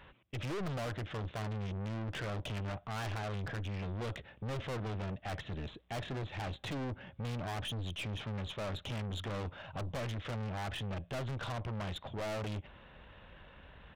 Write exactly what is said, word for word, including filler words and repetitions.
If you're in the market for finding a new trail camera, I highly encourage you to look no further than Exodus. Exodus has two main options to choose from as far as cameras go. A budget-friendly option that doesn't compromise quality,